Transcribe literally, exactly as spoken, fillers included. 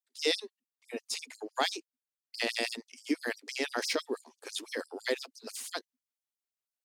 Again, you're going to take a right, and you're going to be in our showroom because we are right up in the front.